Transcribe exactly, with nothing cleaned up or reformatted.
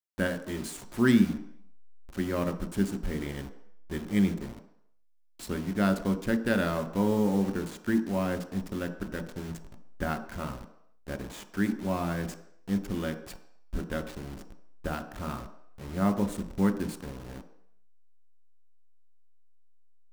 that is free for y'all to participate in than anything. So you guys go check that out. Go over to streetwise intellect productions dot com. That is streetwise intellect productions dot com. And y'all go support this thing, man.